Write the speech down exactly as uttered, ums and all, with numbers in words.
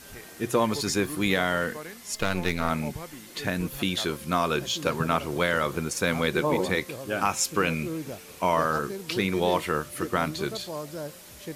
It's almost as if we are standing on ten feet of knowledge that we're not aware of, in the same way that we take yeah. aspirin or clean water for granted.